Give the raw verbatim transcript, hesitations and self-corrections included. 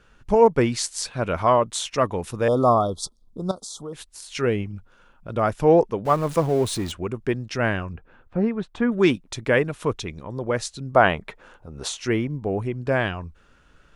Poor beasts had a hard struggle for their lives in that swift stream, and I thought that one of the horses would have been drowned, for he was too weak to gain a footing on the western bank, and the stream bore him down.